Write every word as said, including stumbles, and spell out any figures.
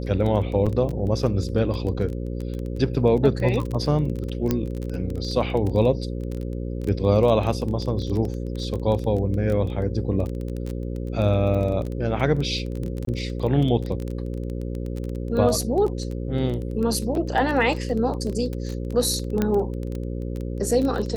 اتكلموا عن الحوار ده، ومثلا النسبيه الاخلاقيه دي بتبقى وجهه اوكي نظر مثلا بتقول ان الصح والغلط بيتغيروا على حسب مثلا الظروف، الثقافه والنيه والحاجات دي كلها. آه يعني حاجه مش مش قانون مطلق. ف مظبوط مم. مظبوط، انا معاك في النقطه دي. بص، ما هو زي ما قلت